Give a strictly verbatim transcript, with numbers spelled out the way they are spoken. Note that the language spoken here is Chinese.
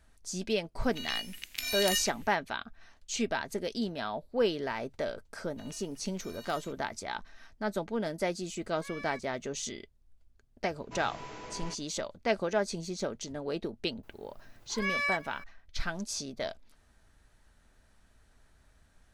即便困难，都要想办法去把这个疫苗未来的可能性清楚的告诉大家。那总不能再继续告诉大家就是戴口罩、勤洗手，戴口罩、勤洗手只能围堵病毒，是没有办法长期的